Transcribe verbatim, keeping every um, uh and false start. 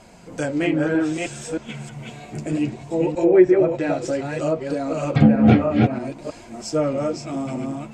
that main underneath, and you always go up, down. It's like up, down, up, down, up, down. So, uh,